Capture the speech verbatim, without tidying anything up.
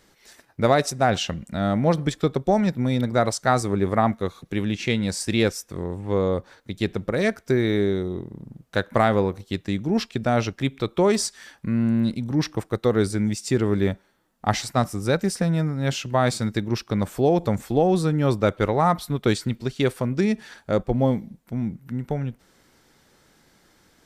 Давайте дальше. Может быть, кто-то помнит, мы иногда рассказывали в рамках привлечения средств в какие-то проекты, как правило, какие-то игрушки, даже CryptoToys, игрушка, в которой заинвестировали а шестнадцать зет, если я не ошибаюсь, это игрушка на Flow, там Flow занес, Dapper Labs, ну, то есть неплохие фонды, по-моему, не помню,